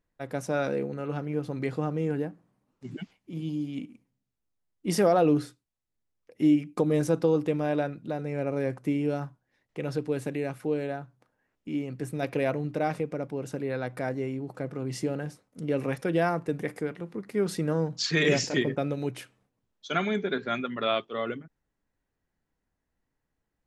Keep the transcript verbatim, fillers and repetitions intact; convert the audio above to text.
la casa de uno de los amigos, son viejos amigos ya, Ujú. y, y se va la luz. Y comienza todo el tema de la, la nevera radioactiva, que no se puede salir afuera, y empiezan a crear un traje para poder salir a la calle y buscar provisiones. Y el resto ya tendrías que verlo porque o si no, te voy Sí, a estar sí. contando mucho. Suena muy interesante, en verdad. Probablemente